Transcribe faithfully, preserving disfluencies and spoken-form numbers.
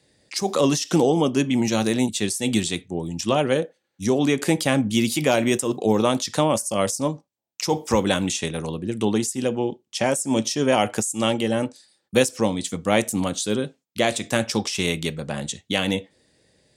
Çok alışkın olmadığı bir mücadelenin içerisine girecek bu oyuncular ve yol yakınken bir iki galibiyet alıp oradan çıkamazsa Arsenal çok problemli şeyler olabilir. Dolayısıyla bu Chelsea maçı ve arkasından gelen West Bromwich ve Brighton maçları gerçekten çok şeye gebe bence. Yani